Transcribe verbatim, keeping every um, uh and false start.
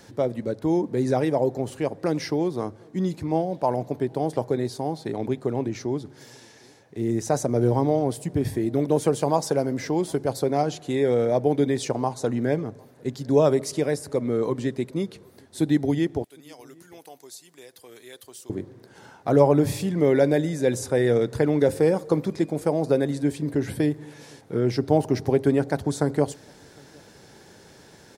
Pas du bateau, ben ils arrivent à reconstruire plein de choses uniquement par leurs compétences, leurs connaissances et en bricolant des choses. Et ça, ça m'avait vraiment stupéfait. Et donc dans Seul sur Mars, c'est la même chose, ce personnage qui est euh, abandonné sur Mars à lui-même et qui doit, avec ce qui reste comme euh, objet technique, se débrouiller pour tenir le plus longtemps possible et être, et être sauvé. Alors le film, l'analyse, elle serait euh, très longue à faire. Comme toutes les conférences d'analyse de film que je fais, euh, je pense que je pourrais tenir quatre ou cinq heures.